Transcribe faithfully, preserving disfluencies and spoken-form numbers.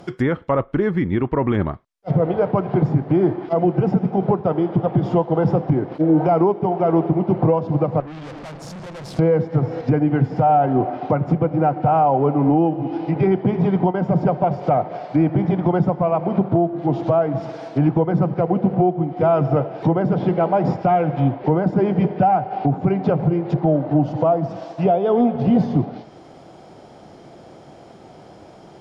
ter para prevenir o problema. A família pode perceber a mudança de comportamento que a pessoa começa a ter. O garoto é um garoto muito próximo da família, participa das festas de aniversário, participa de Natal, Ano Novo, e de repente ele começa a se afastar. De repente ele começa a falar muito pouco com os pais, ele começa a ficar muito pouco em casa, começa a chegar mais tarde, começa a evitar o frente a frente com, com os pais, e aí é um indício